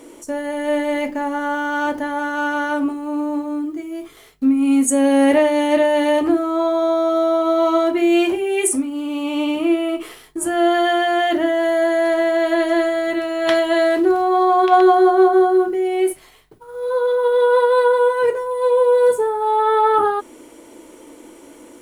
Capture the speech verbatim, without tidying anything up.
Peccata mundi, miserere nobis, miserere nobis, agnus